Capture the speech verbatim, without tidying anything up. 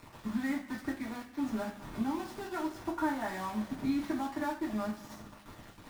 że jest coś takiego jak puzzle. No myślę, że uspokajają i chyba kreatywność